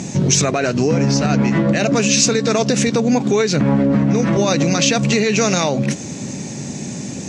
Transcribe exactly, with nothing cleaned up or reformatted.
os trabalhadores, sabe? Era para a Justiça Eleitoral ter feito alguma coisa. Não pode. Uma chefe de regional